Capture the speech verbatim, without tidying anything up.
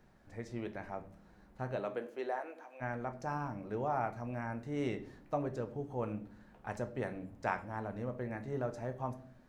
ใช้ชีวิตนะครับถ้าเกิดเราเป็นฟรีแลนซ์ทำงานรับจ้างหรือว่าทำงานที่ต้องไปเจอผู้คนอาจจะเปลี่ยนจากงานเหล่านี้มาเป็นงานที่เราใช้ความ